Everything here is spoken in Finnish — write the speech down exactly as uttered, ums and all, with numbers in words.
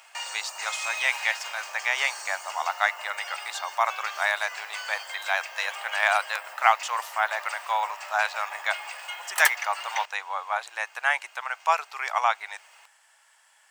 twisti jossain Jenkeissä, ne tekee jenkkeen tavalla. Kaikki on niinku iso, parturit ajelee tyyliin Bentleyllä, ja teijätkö ne ja crowdsurffaileeko ne kouluttaa ja se on niinku, mut sitäkin kautta motivoivaa silleen, että näinkin tämmönen parturialakin, niin